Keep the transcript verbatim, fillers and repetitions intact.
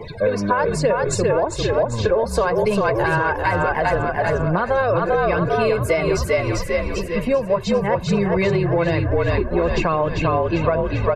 It was hard to, hard to watch, watch, but also I think uh, as, a, as, a, as a mother of young kids, and, and if you're watching that, do you really want to put your child in rugby?